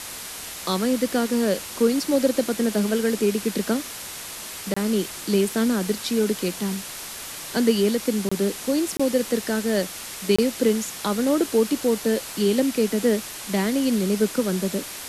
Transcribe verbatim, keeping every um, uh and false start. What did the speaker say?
அவன் எதுக்காக குயின்ஸ் மோதிரத்தை பத்தின தகவல்களை தேடிக்கிட்டு இருக்கான்? டேனி லேசான அதிர்ச்சியோடு கேட்டான். அந்த ஏலத்தின் போது குயின்ஸ் மோதிரத்திற்காக தேவ் பிரின்ஸ் அவனோடு போட்டி போட்டு ஏலம் கேட்டது டேனியின் நினைவுக்கு வந்தது.